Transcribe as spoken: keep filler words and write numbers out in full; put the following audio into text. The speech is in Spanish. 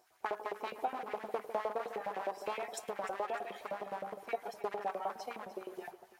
Participa en veinte juegos de Andalucía, Extremadura, Región de Murcia, Castilla-La Mancha y Melilla.